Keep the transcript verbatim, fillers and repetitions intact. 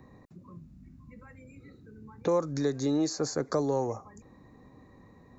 торт для дениса соколова